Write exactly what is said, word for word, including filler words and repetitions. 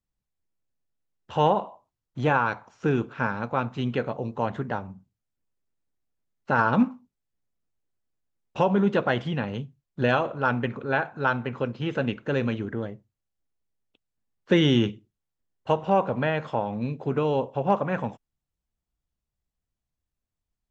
เพราะอยากสืบหาความจริงเกี่ยวกับองค์กรชุดดำสามเพราะไม่รู้จะไปที่ไหนแล้วรันเป็นและรันเป็นคนที่สนิทก็เลยมาอยู่ด้วยสี่เพราะพ่อกับแม่ของคูโดเพราะพ่อกับแม่ของ